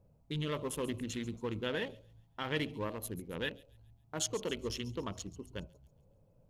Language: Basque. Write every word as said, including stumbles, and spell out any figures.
inolako zauri fisikorik gabe, ageriko arrazoirik gabe, askotariko sintomak zituzten.